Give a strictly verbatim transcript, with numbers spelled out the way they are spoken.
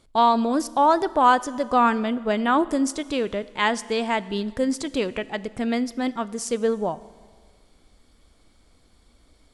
Almost all the parts of the government were now constituted as they had been constituted at the commencement of the Civil War.